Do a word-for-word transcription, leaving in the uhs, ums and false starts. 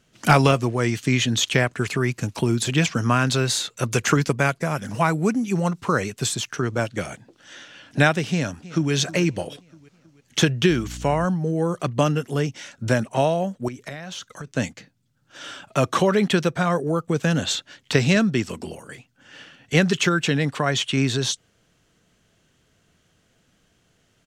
I love the way Ephesians chapter three concludes. It just reminds us of the truth about God. And why wouldn't you want to pray if this is true about God? Now to Him who is able to do far more abundantly than all we ask or think, according to the power at work within us, to Him be the glory, in the church and in Christ Jesus,